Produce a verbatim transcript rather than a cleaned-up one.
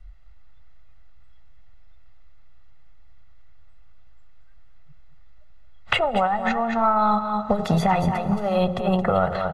就我来说呢，我底下一定会垫一个